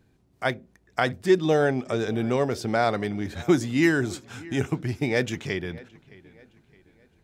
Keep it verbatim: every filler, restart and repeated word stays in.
I I did learn a, an enormous amount. I mean, we, it was years, you know, being educated.